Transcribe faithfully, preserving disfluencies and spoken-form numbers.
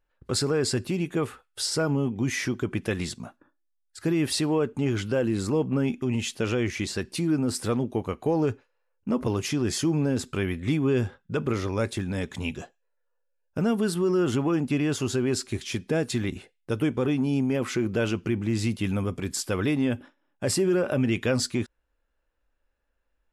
посылая сатириков в самую гущу капитализма. Скорее всего, от них ждали злобной, уничтожающей сатиры на страну Кока-Колы, но получилась умная, справедливая, доброжелательная книга. Она вызвала живой интерес у советских читателей, до той поры не имевших даже приблизительного представления о североамериканских